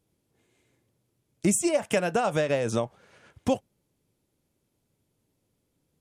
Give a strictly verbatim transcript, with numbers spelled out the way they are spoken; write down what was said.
Et si Air Canada avait raison,